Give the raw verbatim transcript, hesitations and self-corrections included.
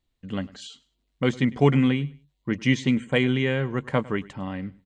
links. Most importantly, reducing failure recovery time